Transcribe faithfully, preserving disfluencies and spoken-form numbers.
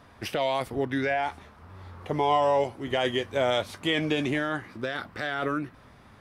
Still off, we'll do that tomorrow. We gotta get uh, skinned in here, that pattern.